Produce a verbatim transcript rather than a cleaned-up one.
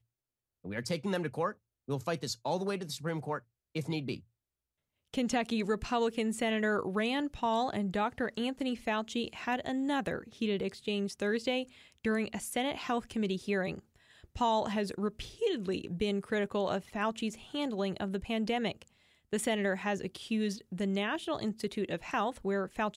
We are taking them to court. We will fight this all the way to the Supreme Court if need be. Kentucky Republican Senator Rand Paul and Doctor Anthony Fauci had another heated exchange Thursday during a Senate Health Committee hearing. Paul has repeatedly been critical of Fauci's handling of the pandemic. The senator has accused the National Institute of Health, where Fauci